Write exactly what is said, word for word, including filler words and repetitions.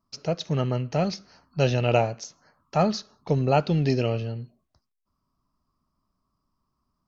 estats fonamentals degenerats, tals com l'àtom d'hidrogen.